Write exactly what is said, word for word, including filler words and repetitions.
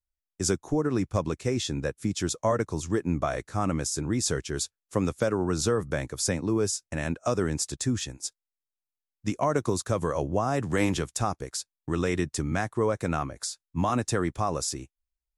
is a quarterly publication that features articles written by economists and researchers from the Federal Reserve Bank of Saint Louis and other institutions. The articles cover a wide range of topics related to macroeconomics, monetary policy,